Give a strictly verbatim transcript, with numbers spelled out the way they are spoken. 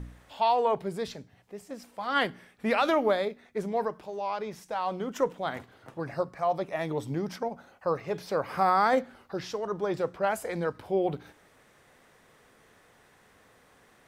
hollow position. This is fine. The other way is more of a Pilates style neutral plank, where her pelvic angle is neutral, her hips are high, her shoulder blades are pressed, and they're pulled